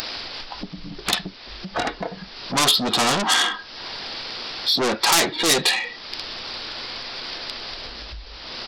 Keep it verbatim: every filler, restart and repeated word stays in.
most of the time. So that tight fit